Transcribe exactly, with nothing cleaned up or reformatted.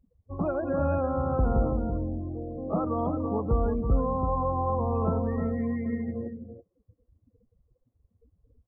خدای دو